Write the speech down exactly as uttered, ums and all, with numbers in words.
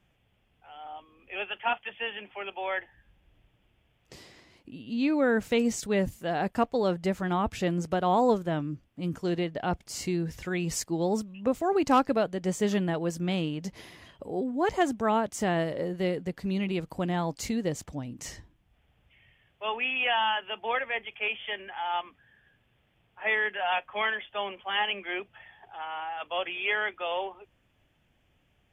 Um, it was a tough decision for the board. You were faced with a couple of different options, but all of them included up to three schools. Before we talk about the decision that was made, what has brought uh, the, the community of Quesnel to this point? Well, we, uh, the Board of Education, um, hired a Cornerstone Planning Group uh, about a year ago